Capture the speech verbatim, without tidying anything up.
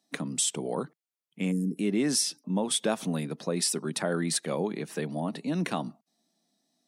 come store. And it is most definitely the place that retirees go if they want income.